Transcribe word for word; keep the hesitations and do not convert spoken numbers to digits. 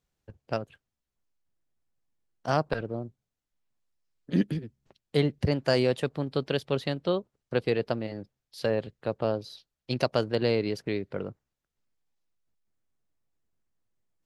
La otra. Ah, perdón. El treinta y ocho punto tres por ciento prefiere también ser capaz, incapaz de leer y escribir, perdón.